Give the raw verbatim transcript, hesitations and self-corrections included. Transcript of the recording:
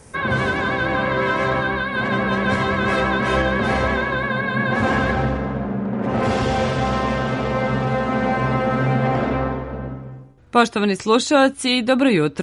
Poštovani slušalci, dobro jutro.